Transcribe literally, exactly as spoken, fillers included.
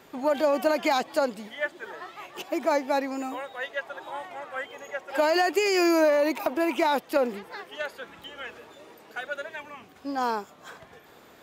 गोटे होता कि आसपार कहला हेलिकप्टर किए आस ना।